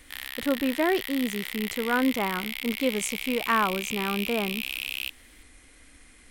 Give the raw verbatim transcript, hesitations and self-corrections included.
it will be very easy for you to run down and give us a few hours now and then.